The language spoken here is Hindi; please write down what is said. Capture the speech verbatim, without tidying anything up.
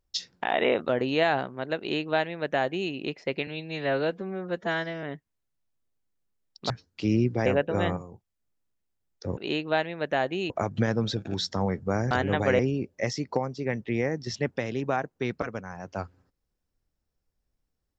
अरे बढ़िया, मतलब एक बार में बता दी। एक सेकंड भी नहीं लगा तुम्हें बताने में। कि भाई देखा अब तुम्हें, अ, तो एक बार में बता दी। अब मैं तुमसे पूछता हूँ एक बार। चलो मानना पड़ेगा। भाई, ऐसी कौन सी कंट्री है जिसने पहली बार पेपर बनाया था?